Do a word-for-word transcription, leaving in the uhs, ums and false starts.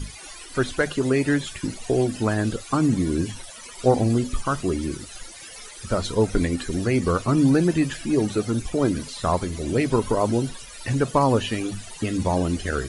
for speculators to hold land unused or only partly used, thus opening to labor unlimited fields of employment, solving the labor problem and abolishing involuntary